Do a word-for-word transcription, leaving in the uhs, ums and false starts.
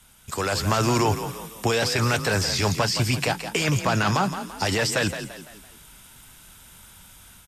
Nicolás Maduro puede hacer una transición pacífica en Panamá. Allá está el